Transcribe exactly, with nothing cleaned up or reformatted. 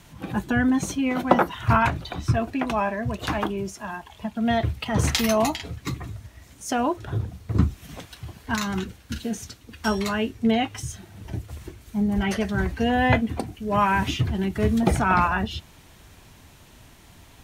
a thermos here with hot soapy water, which I use uh, Peppermint Castile soap. Um, just a light mix, and then I give her a good wash and a good massage.